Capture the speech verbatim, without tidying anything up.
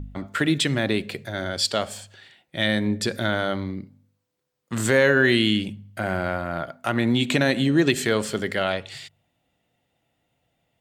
um, pretty dramatic uh, stuff, and um, very. Uh, I mean, you can uh, you really feel for the guy.